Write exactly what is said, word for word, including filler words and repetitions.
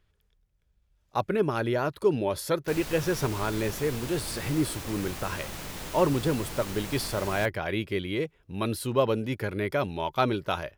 اپنے مالیات کو مؤثر طریقے سے سنبھالنے سے مجھے ذہنی سکون ملتا ہے اور مجھے مستقبل کی سرمایہ کاری کے لیے منصوبہ بندی کرنے کا موقع ملتا ہے۔